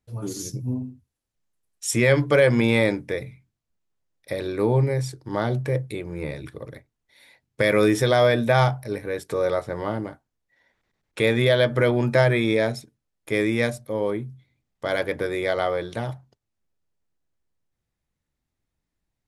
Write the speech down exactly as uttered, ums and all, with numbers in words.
Siempre miente el lunes, martes y miércoles, pero dice la verdad el resto de la semana. ¿Qué día le preguntarías qué día es hoy para que te diga la verdad?